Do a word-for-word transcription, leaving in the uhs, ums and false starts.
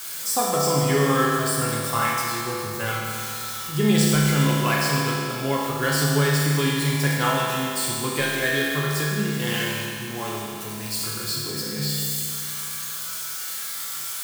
Let's talk about some of your customers and clients as you work with them. Give me a spectrum of like some of the, the more progressive ways people are using technology to look at the idea of productivity and more of the least progressive ways, I guess.